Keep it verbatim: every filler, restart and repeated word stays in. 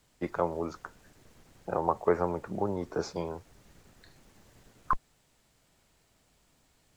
fica a música. É uma coisa muito bonita, assim.